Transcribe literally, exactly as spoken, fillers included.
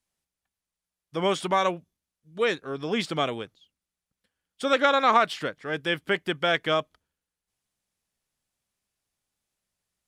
the most amount of win or the least amount of wins. So they got on a hot stretch, right? They've picked it back up.